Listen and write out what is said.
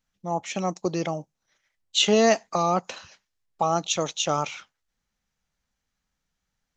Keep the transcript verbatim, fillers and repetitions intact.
मैं ऑप्शन आपको दे रहा हूँ। छ, आठ, पांच और चार।